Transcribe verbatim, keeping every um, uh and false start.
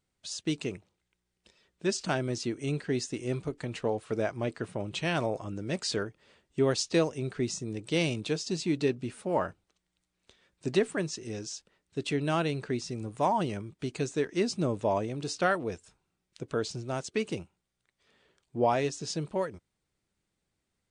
speaking. This time, as you increase the input control for that microphone channel on the mixer, you are still increasing the gain just as you did before. The difference is that you're not increasing the volume because there is no volume to start with. The person's not speaking. Why is this important?